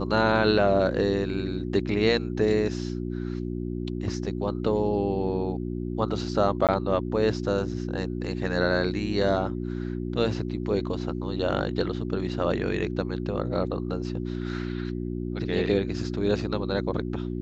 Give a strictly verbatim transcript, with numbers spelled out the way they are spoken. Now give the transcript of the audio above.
personal, la- el de clientes, este, cuánto, cuánto se estaban pagando apuestas en, en general al día, todo ese tipo de cosas, ¿no? Ya, ya lo supervisaba yo directamente, valga la redundancia. Tenía que Ok. ver que se estuviera haciendo de manera correcta.